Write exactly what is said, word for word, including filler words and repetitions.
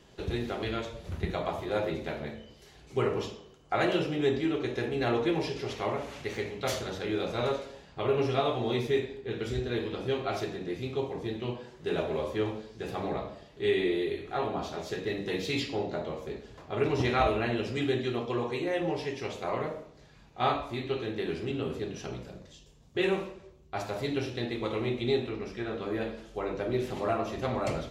treinta megas de capacidad de internet. Bueno, pues al año dos mil veintiuno, que termina lo que hemos hecho hasta ahora, de ejecutarse las ayudas dadas, habremos llegado, como dice el presidente de la Diputación, al setenta y cinco por ciento de la población de Zamora. Eh, algo más, al setenta y seis coma catorce. Habremos llegado en el año dos mil veintiuno, con lo que ya hemos hecho hasta ahora, a ciento treinta y dos mil novecientos habitantes. Pero hasta ciento setenta y cuatro mil quinientos nos quedan todavía cuarenta mil zamoranos y zamoranas